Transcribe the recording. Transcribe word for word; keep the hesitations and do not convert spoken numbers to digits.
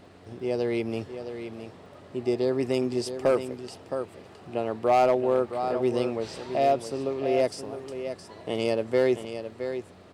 the other evening. The other evening. He did everything just did everything perfect. Just perfect. Done her bridal work. Bridal everything work, was everything absolutely, was absolutely excellent. excellent. And he had a very, and he had a very